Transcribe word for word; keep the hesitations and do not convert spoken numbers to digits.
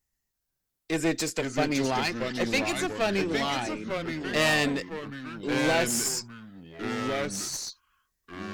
Is it just a Is funny just line? A funny I think line? it's a funny line. It's a funny and, line. and less, less.